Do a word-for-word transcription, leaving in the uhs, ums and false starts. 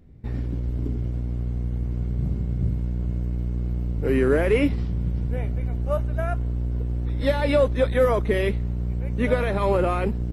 Are you ready? Hey, think I'm close enough? Yeah, you'll, you're okay. You, you got a helmet on.